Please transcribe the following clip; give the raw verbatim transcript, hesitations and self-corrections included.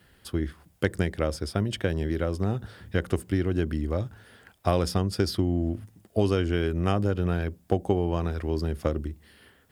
sú ich v peknej kráse. Samička je nevýrazná, jak to v prírode býva, ale samce sú ozaj, že nádherné, pokovované rôznej farby.